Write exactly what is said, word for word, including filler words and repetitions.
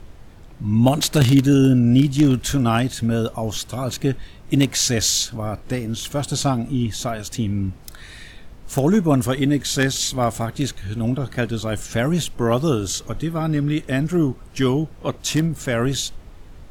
Monsterhittet Need You Tonight med australske In Excess var dagens første sang i sejrsteamen. Forløberen for In Excess var faktisk nogen, der kaldte sig Farris Brothers, og det var nemlig Andrew, Joe og Tim Farris,